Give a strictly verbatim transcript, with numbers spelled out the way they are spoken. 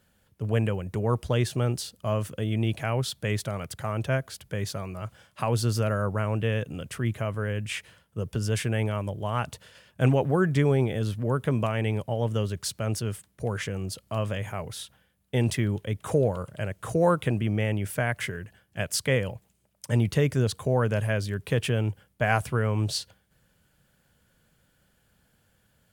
the window and door placements of a unique house based on its context, based on the houses that are around it and the tree coverage, the positioning on the lot. And what we're doing is we're combining all of those expensive portions of a house into a core, and a core can be manufactured at scale. And you take this core that has your kitchen, bathrooms,